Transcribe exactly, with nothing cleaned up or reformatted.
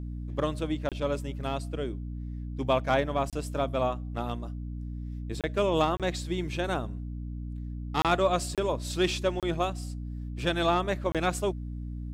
bronzových a železných nástrojů. Tubal, Káinová sestra, byla Naama. Řekl Lámech svým ženám, Ádo a Silo, slyšte můj hlas. Ženy Lámechovi, naslouchejte.